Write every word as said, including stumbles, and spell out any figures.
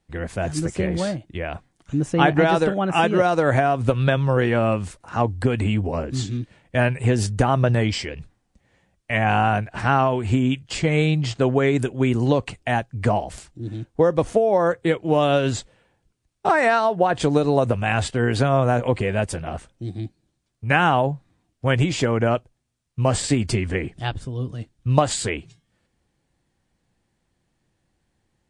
if that's I'm the, the case. Way. Yeah. I'm the same I'd I rather, want to see I'd it. rather have the memory of how good he was mm-hmm. and his domination and how he changed the way that we look at golf. Mm-hmm. Where before it was, oh, yeah, I'll watch a little of the Masters. Oh, that, okay, that's enough. Mm-hmm. Now, when he showed up, must-see T V. Absolutely. Must-see.